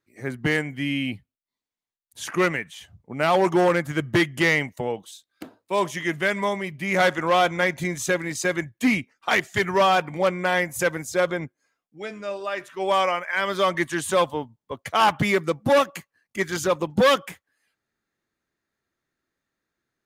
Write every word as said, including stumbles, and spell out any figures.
has been the scrimmage. Well, now we're going into the big game, folks. Folks, you can Venmo me D-Rod nineteen seventy-seven, D-Rod one nine seven seven. When the lights go out on Amazon, get yourself a, a copy of the book. Get yourself the book.